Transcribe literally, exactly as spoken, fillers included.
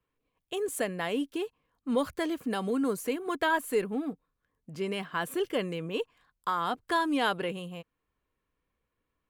ان صناعی کے مختلف نمونوں سے متاثر ہوں جنہیں حاصل کرنے میں آپ کامیاب رہے ہیں۔